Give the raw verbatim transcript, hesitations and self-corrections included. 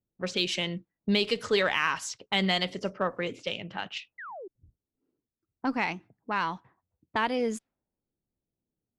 conversation, make a clear ask, and then if it's appropriate, stay in touch. Okay. Wow. That is